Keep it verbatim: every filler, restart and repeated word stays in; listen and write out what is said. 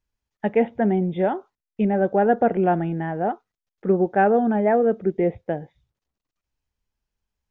Aquesta menja, inadequada per la mainada, provocava una allau de protestes.